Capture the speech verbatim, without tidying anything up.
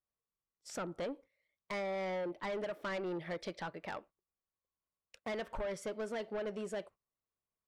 something, and I ended up finding her TikTok account. And of course, it was like one of these like